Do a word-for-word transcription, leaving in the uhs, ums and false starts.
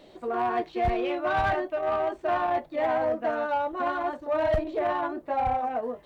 Плаче Іван, то сатя дама свой жантал.